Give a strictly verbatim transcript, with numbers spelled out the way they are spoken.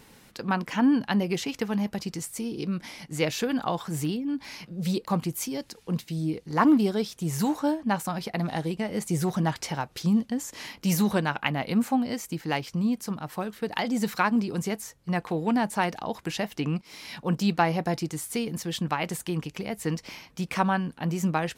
Man kann an der Geschichte von Hepatitis C eben sehr schön auch sehen, wie kompliziert und wie langwierig die Suche nach solch einem Erreger ist, die Suche nach Therapien ist, die Suche nach einer Impfung ist, die vielleicht nie zum Erfolg führt. All diese Fragen, die uns jetzt in der Corona-Zeit auch beschäftigen und die bei Hepatitis C inzwischen weitestgehend geklärt sind, die kann man an diesem Beispiel